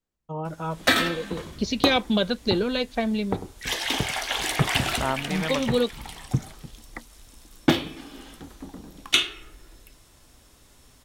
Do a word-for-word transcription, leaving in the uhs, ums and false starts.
और आप किसी की आप मदद ले लो, लाइक फैमिली में, फैमिली में भी बोलो।